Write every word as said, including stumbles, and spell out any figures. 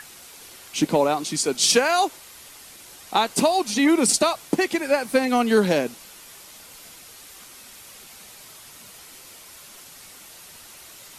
She called out and she said, Shell, I told you to stop picking at that thing on your head.